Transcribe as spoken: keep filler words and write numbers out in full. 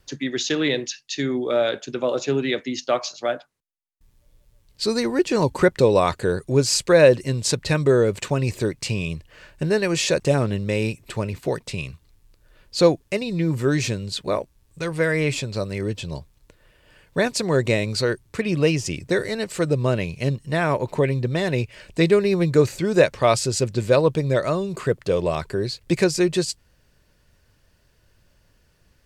to be resilient to uh, to the volatility of these doxes, right? So the original CryptoLocker was spread in September of twenty thirteen, and then it was shut down in May twenty fourteen. So any new versions, well, they're variations on the original. Ransomware gangs are pretty lazy. They're in it for the money, and now, according to Manny, they don't even go through that process of developing their own crypto lockers because they're just